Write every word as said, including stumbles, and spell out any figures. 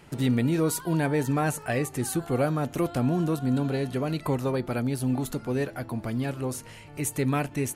Bienvenidos una vez más a este su programa Trotamundos. Mi nombre es Giovanni Córdoba y para mí es un gusto poder acompañarlos este martes